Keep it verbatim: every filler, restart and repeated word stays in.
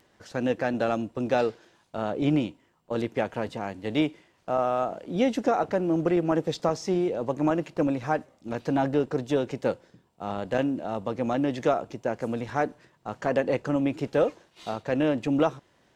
dilaksanakan dalam penggal uh, ini oleh pihak kerajaan. Jadi uh, ia juga akan memberi manifestasi uh, bagaimana kita melihat uh, tenaga kerja kita uh, dan uh, bagaimana juga kita akan melihat uh, keadaan ekonomi kita uh, kerana jumlah